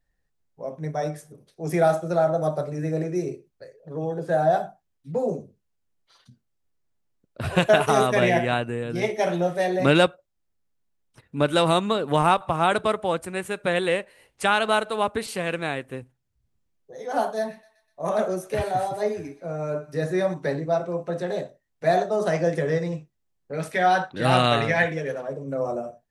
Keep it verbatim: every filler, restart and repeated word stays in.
वो अपनी बाइक उसी रास्ते से ला रहा था, बहुत पतली सी गली थी, रोड से आया, बूम। हाँ भाई याद है, याद ये है। कर लो पहले। मतलब मतलब हम वहां पहाड़ पर पहुंचने से पहले चार बार तो वापस शहर में आए थे। सही बात है। और उसके अलावा भाई अ, जैसे हम पहली बार पे ऊपर चढ़े, पहले तो साइकिल चढ़े नहीं, फिर उसके बाद क्या बढ़िया हाँ। आइडिया दिया था भाई तुमने वाला।